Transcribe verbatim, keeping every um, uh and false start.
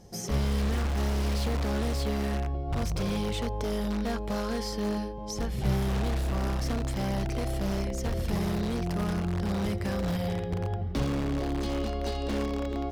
C'est merveilleux dans les yeux. On se dit je t'aime, l'air paresseux. Ça fait mille fois, ça me fait l'effet. Ça fait mille doigts dans mes carnets.